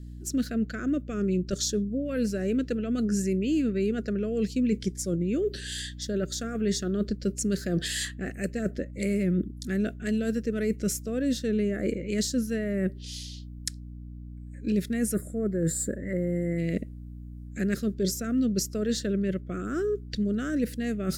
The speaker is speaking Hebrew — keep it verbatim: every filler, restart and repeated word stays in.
עצמכם כמה פעמים, תחשבו על זה, האם אתם לא מגזימים, ואם אתם לא הולכים לקיצוניות של עכשיו לשנות את עצמכם. את יודעת, אני לא, אני לא יודעת אם ראית את הסטורי שלי, יש איזה, לפני איזה חודש, אנחנו פרסמנו בסטורי של מרפאה, תמונה לפני ואחרי,